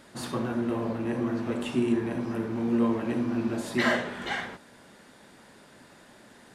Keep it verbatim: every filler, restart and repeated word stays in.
حسبنا الله ونعم الوكيل، نعم المولى ونعم النصير.